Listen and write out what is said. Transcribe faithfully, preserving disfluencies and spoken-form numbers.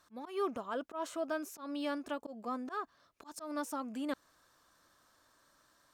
म यो ढल प्रशोधन संयन्त्रको गन्ध पचाउन सक्दिनँ।